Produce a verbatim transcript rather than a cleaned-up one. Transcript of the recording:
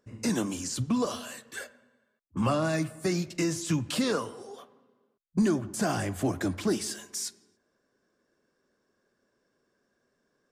Enemy's blood. My fate is to kill. No time for complacence.